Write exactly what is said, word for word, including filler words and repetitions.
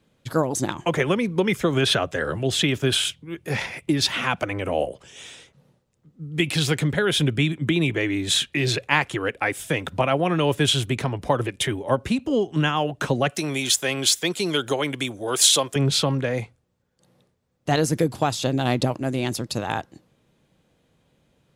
girls now. Okay, let me let me throw this out there, and we'll see if this is happening at all. Because the comparison to Be- Beanie Babies is accurate, I think, but I want to know if this has become a part of it too. Are people now collecting these things thinking they're going to be worth something someday? That is a good question, and I don't know the answer to that.